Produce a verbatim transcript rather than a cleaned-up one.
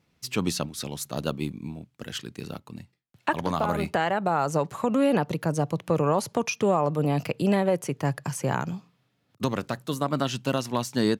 Čo by sa muselo stať, aby mu prešli tie zákony? Ak alebo pán Taraba zobchoduje napríklad za podporu rozpočtu alebo nejaké iné veci, tak asi áno. Dobre, tak to znamená, že teraz vlastne je